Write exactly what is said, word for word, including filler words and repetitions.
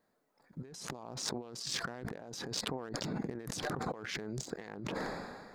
This loss was described as historic in its proportions and